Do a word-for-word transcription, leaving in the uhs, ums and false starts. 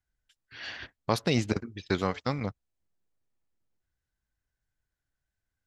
Aslında izledim bir sezon falan da.